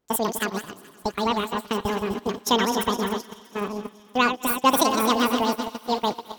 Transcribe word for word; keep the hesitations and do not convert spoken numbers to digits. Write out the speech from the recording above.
Just we just have like big eye web access, kind of build, um, you know, share knowledge, spread knowledge, um, throughout, throughout the city, you know, you have a great, you have a great